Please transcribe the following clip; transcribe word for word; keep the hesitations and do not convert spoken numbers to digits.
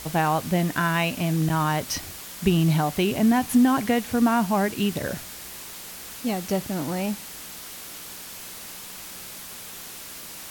out, then I am not being healthy, and that's not good for my heart either. Yeah, definitely.